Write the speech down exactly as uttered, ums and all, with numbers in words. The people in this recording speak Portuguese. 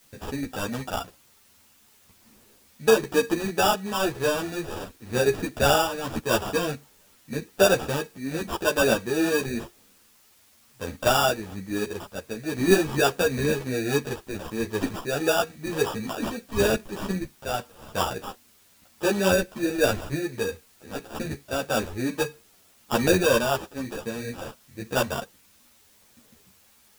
Simultâneo. Durante a Trindade nós vamos verificar uma situação muito interessante de muitos trabalhadores, bancários, igrejas, categorias e até mesmo outras pessoas beneficiadas dizem assim, mas o que é que o sindicato faz? Como é que ele ajuda, como é que o sindicato ajuda a melhorar as condições de trabalho?